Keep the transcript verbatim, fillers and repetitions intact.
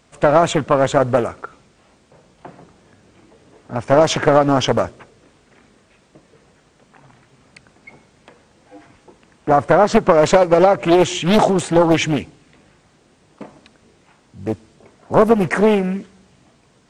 ההפטרה של פרשת בלק. ההפטרה שקראנו השבת. להפטרה של פרשת בלק יש ייחוס לא רשמי. ברוב המקרים